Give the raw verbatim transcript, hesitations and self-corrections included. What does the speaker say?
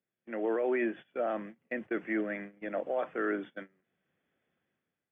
you know, we're always um, interviewing, you know, authors and